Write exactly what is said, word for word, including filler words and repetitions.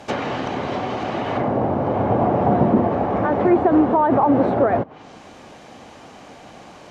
And three seven five on the script.